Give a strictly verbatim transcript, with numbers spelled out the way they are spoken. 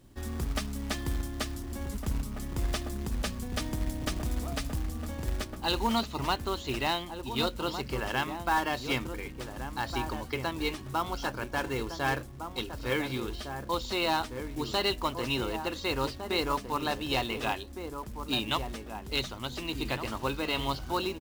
Algunos formatos se irán Algunos y otros se quedarán se para siempre, quedarán así para como que siempre. También vamos a tratar de usar el fair use, o sea, usar el contenido de terceros pero por la vía legal. Y no, eso no significa que nos volveremos políticos